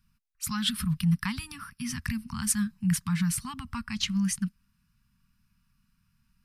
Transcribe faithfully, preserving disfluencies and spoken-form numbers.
Сложив руки на коленях и закрыв глаза, госпожа слабо покачивалась на